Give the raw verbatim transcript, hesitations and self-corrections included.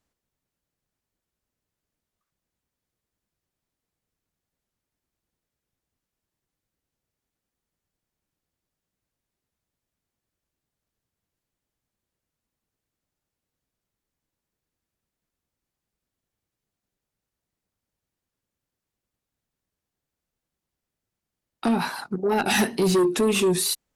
Ah, moi, j'ai toujours su.